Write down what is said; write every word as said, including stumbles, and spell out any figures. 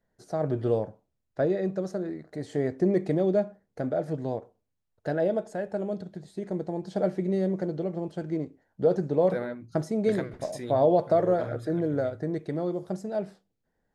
السعر بالدولار. فهي انت مثلا كش- التن الكيماوي ده كان ب ألف دولار، كان ايامك ساعتها لما انت كنت بتشتري كان ب تمنتاشر ألف جنيه، ايام كان الدولار ب تمنتاشر جنيه، دلوقتي الدولار تمام. خمسين ب جنيه، ف- خمسين فهو اضطر دلوقتي سن خمسين ألف جنيه. التن الكيماوي يبقى ب خمسين ألف.